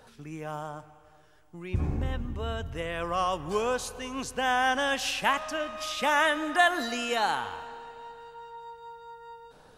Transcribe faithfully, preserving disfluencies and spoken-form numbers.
clear. Remember, there are worse things than a shattered chandelier.